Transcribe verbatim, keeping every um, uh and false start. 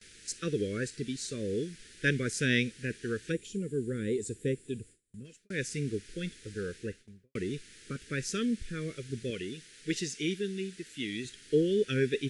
otherwise to be solved than by saying that the reflection of a ray is affected not by a single point of the reflecting body, but by some power of the body which is evenly diffused all over its